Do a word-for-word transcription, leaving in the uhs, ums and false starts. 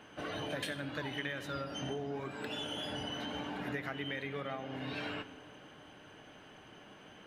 त्याच्यानंतर इकडे असं बोट, इथे खाली मेरी गो राऊंड,